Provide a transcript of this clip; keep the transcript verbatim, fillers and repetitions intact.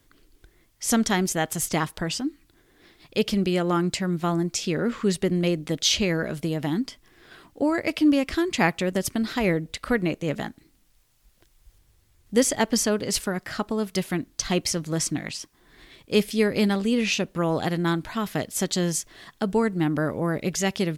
Sometimes that's a staff person. It can be a long-term volunteer who's been made the chair of the event, or it can be a contractor that's been hired to coordinate the event. This episode is for a couple of different types of listeners. If you're in a leadership role at a nonprofit, such as a board member or executive